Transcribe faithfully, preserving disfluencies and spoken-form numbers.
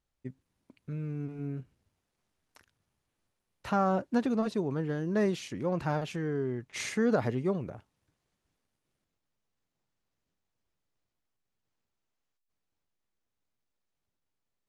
嗯，它那这个东西我们人类使用它是吃的还是用的？